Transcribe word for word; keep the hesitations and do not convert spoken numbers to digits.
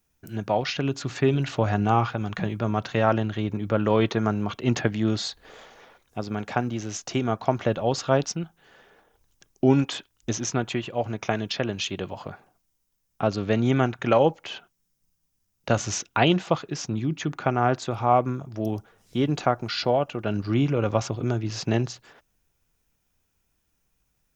'ne Baustelle zu filmen, vorher, nachher. Man kann über Materialien reden, über Leute, man macht Interviews. Also, man kann dieses Thema komplett ausreizen. Und es ist natürlich auch 'ne kleine Challenge jede Woche. Also, wenn jemand glaubt, dass es einfach ist, 'n YouTube-Kanal zu haben, wo jeden Tag 'n Short oder 'n Reel oder was auch immer, wie du's nennst